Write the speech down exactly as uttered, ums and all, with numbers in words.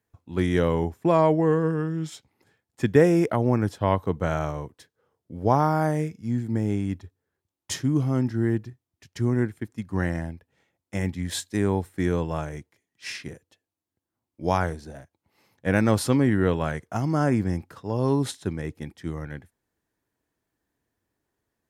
Leo Flowers. Today, I want to talk about why you've made two hundred to two hundred fifty grand and you still feel like shit. Why is that? And I know some of you are like, I'm not even close to making two hundred.